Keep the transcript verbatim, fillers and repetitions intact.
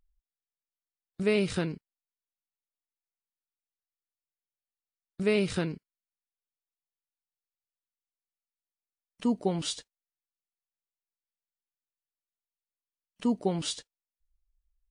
wegen wegen toekomst toekomst